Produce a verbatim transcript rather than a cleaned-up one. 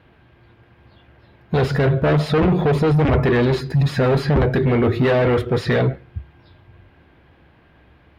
Las carpas son lujosas de materiales utilizados en la tecnología aeroespacial.